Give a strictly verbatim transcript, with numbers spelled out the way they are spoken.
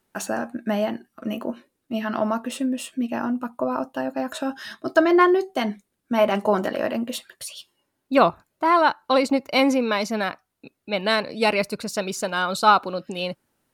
meidän niin kuin, ihan oma kysymys, mikä on pakko vaan ottaa joka jaksoa. Mutta mennään nytten meidän kuuntelijoiden kysymyksiin. Joo, täällä olisi nyt ensimmäisenä, mennään järjestyksessä, missä nämä on saapunut, niin